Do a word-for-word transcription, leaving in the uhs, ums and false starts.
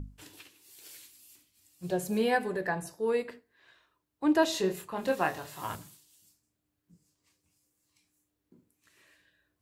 Und das Meer wurde ganz ruhig und das Schiff konnte weiterfahren.